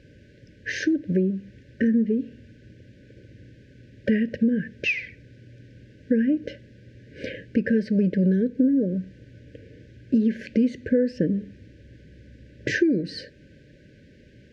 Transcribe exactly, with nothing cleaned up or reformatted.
Should we envy that much, right? Because we do not know if this person choose